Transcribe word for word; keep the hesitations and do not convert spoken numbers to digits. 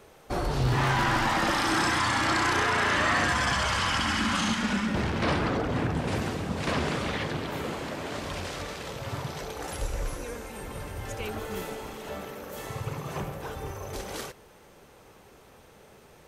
Stay with me.